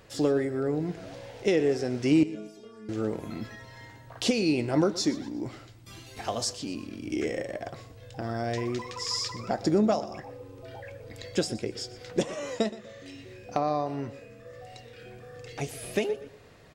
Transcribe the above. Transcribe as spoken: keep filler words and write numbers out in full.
Flurry room. It is indeed a flurry room. Key number two. Palace key. Yeah. Alright. Back to Goombella. Just in case. um, I think